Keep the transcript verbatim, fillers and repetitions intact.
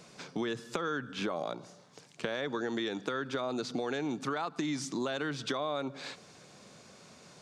with Third John. Okay, we're going to be in Third John this morning. And throughout these letters, John